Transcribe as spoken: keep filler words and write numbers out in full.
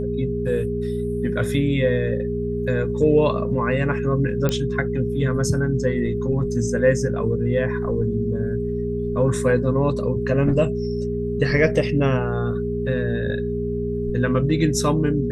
اكيد آه، بيبقى فيه آه، آه، قوة معينة احنا ما بنقدرش نتحكم فيها، مثلا زي قوة الزلازل او الرياح او ال- او الفيضانات او الكلام ده. دي حاجات احنا آه، لما بنيجي نصمم